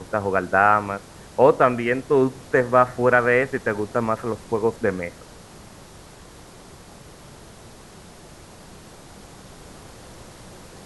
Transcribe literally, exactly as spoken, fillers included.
gusta jugar damas, o también tú te vas fuera de eso y te gustan más los juegos de mesa.